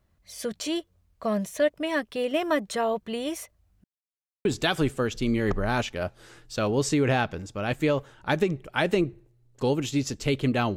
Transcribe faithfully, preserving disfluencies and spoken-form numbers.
सुची, कॉन्सर्ट में अकेले मत जाओ please. It was definitely first team Yuri Prohashka, so we'll see what happens. But I feel, I think, I think Golovic needs to take him down